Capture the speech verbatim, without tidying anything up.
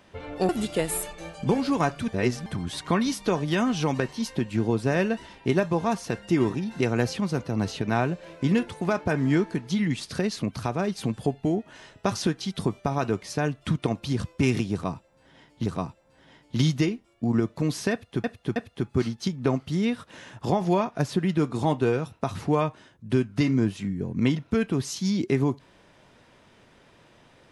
Bonjour à toutes et tous. Quand l'historien Jean-Baptiste Durosel élabora sa théorie des relations internationales, il ne trouva pas mieux que d'illustrer son travail, son propos, par ce titre paradoxal « Tout empire périra ». L'idée ou le concept politique d'empire renvoie à celui de grandeur, parfois de démesure, mais il peut aussi évoquer